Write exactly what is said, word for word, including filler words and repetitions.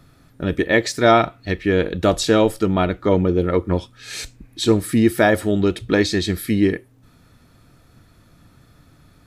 Dan heb je extra, heb je datzelfde, maar dan komen er ook nog zo'n vierhonderd, vijfhonderd PlayStation vier